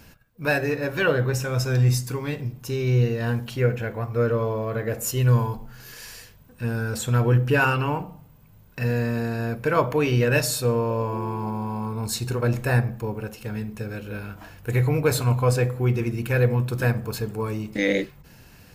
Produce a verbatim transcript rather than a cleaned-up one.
Beh, de- è vero che questa cosa degli strumenti, anch'io, cioè quando ero ragazzino eh, suonavo il piano, eh, però poi adesso non si trova il tempo praticamente per, perché comunque sono cose a cui devi dedicare molto tempo se vuoi E